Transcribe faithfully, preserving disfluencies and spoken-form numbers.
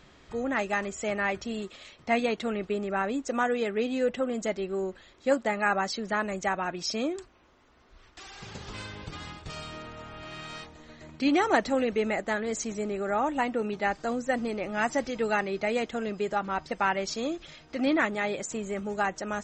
ကိုးနာရီကနေ ဆယ်နာရီအထိတိုက်ရိုက်ထုတ်လွှင့်ပေးနေပါပြီ။ကျမတို့ရဲ့ရေဒီယိုထုတ်လွှင့်ချက်တွေကိုရုပ်သံကပါရှုစားနိုင်ကြပါပြီရှင်။ဒီညမှာထုတ်လွှင့်ပေးမယ့်အသံလွှင့်အစီအစဉ်တွေကိုတော့လိုင်းဒိုမီတာသုံး၂နဲ့၅၁တို့ကနေတိုက်ရိုက်ထုတ်လွှင့်ပေးသွားမှာဖြစ်ပါတယ်ရှင်။တနင်္လာညရဲ့အစီအစဉ်မူကကျမ